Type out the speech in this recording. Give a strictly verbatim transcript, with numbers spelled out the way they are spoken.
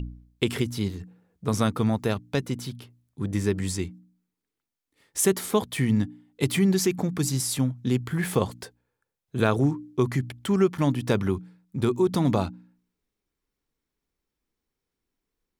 écrit-il dans un commentaire pathétique ou désabusé. Cette fortune est une de ses compositions les plus fortes. La roue occupe tout le plan du tableau, de haut en bas.